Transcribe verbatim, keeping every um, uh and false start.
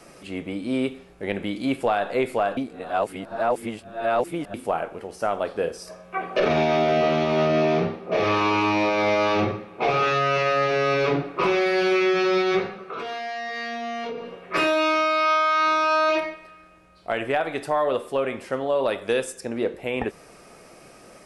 G, B, E are going to be E flat, A flat, E, L, F, L, F, L, F, E flat, which will sound like this. Alright, if you have a guitar with a floating tremolo like this, it's going to be a pain to